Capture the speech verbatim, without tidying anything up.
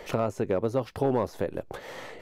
Straße gab es auch Stromausfälle.